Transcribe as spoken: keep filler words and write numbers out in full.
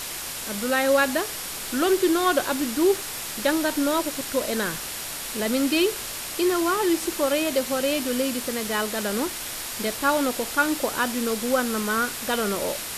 Abdoulaye Wade lomtinoɗo Abdou Diouf jangatno ko to ena Lamine Gueye ina wawi siforede horejo leydi Sénégal gadano nde tawno ko kanko ardino gouvernement gadano o